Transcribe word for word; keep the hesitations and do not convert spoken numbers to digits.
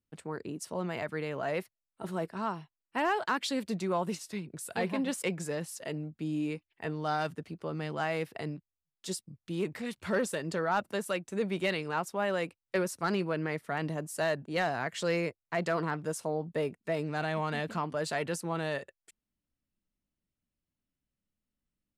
much more easeful in my everyday life of like, ah, I don't actually have to do all these things. I can just exist and be and love the people in my life and just be a good person. To wrap this like to the beginning. That's why like it was funny when my friend had said, yeah, actually, I don't have this whole big thing that I want to accomplish. I just want to